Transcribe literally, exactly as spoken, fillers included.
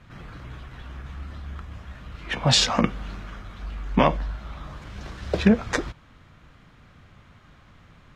You're my son. Mum. You know,